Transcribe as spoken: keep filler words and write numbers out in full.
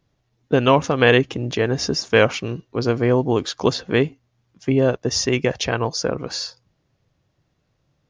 The North American Genesis version was available exclusively via the Sega Channel service.